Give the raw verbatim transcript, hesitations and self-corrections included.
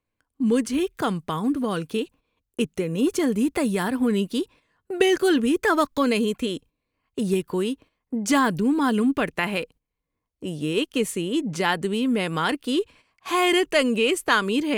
مجھے کمپاؤنڈ وال کے اتنی جلدی تیار ہونے کی بالکل بھی توقع نہیں تھی! یہ کوئی جادو معلوم پڑتا ہے۔ یہ کسی جادوئی معمار کی حیرت انگیز تعمیر ہے!